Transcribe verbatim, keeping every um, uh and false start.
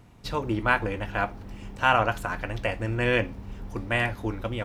โชคดีมากเลยนะครับถ้าเรารักษากันตั้งแต่เนิ่นๆคุณแม่คุณก็มี